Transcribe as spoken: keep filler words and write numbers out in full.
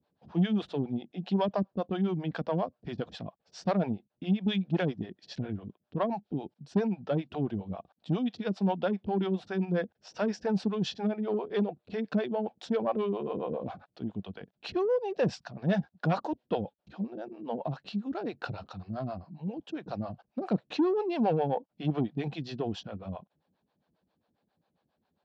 富裕層に行き渡ったという見方は定着した。さらに イーブイ 嫌いで知られるトランプ前大統領がじゅういちがつの大統領選で再選するシナリオへの警戒も強まるということで、急にですかね、ガクッと去年の秋ぐらいからかな、もうちょいかな、なんか急にも イーブイ 電気自動車が